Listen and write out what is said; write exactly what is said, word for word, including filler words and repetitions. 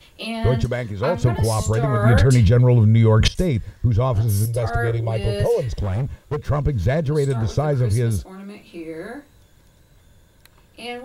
And Deutsche Bank is also cooperating start, with the Attorney General of New York State, whose office is investigating Michael Cohen's claim that Trump exaggerated the size of his ornament here. And